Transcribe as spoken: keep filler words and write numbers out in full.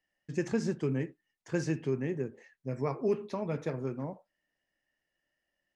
J'étais très étonné, très étonné d'avoir autant d'intervenants